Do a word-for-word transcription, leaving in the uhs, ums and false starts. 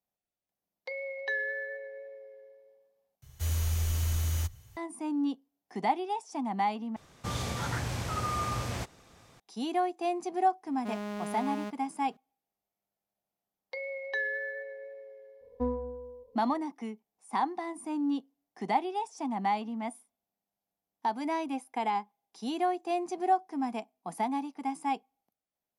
線に下り列車が参ります。黄色い点字ブロックまでお下がりください。まもなくさんばん線に下り列車が参ります。危ないですから黄色い点字ブロックまでお下がりください。